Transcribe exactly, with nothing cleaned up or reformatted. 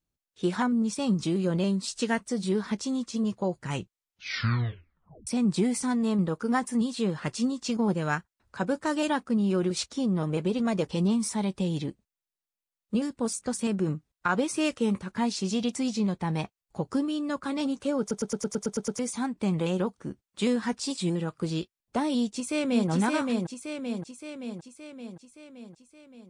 批判にせんじゅうよねんしちがつじゅうはちにちに公開。せんじゅうさんねんろくがつにじゅうはちにち号では、株価下落による資金の目減りまで懸念されている。ニューポストセブン、安倍政権高い支持率維持のため、国民の金に手をつつつつつつつつ さんてんゼロろく、じゅうはち、じゅうろく 時、第一生命の長め